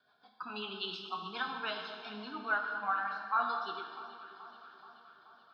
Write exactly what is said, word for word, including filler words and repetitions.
Communities of Middle Ridge and New Work Corners are located.